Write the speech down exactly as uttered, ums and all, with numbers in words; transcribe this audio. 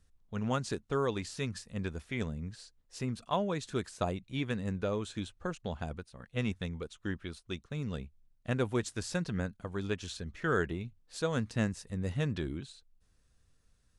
when once it thoroughly sinks into the feelings, seems always to excite even in those whose personal habits are anything but scrupulously cleanly, and of which the sentiment of religious impurity, so intense in the Hindus,